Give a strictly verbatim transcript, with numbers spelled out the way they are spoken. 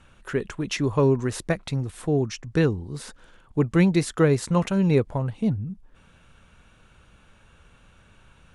secret which you hold respecting the forged bills would bring disgrace not only upon him,